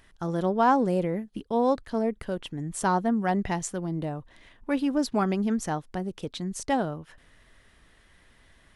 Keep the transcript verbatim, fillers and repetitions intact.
A little while later, the old colored coachman saw them run past the window, where he was warming himself by the kitchen stove.